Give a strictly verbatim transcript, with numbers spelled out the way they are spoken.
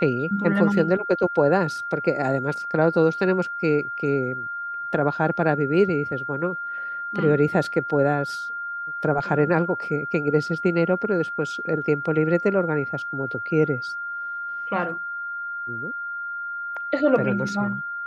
Sí, en Problema función de lo que tú puedas, porque además, claro, todos tenemos que, que trabajar para vivir y dices, bueno, mm, priorizas que puedas trabajar en algo que, que ingreses dinero, pero después el tiempo libre te lo organizas como tú quieres, claro, ¿no? eso es lo Pero no sé. principal.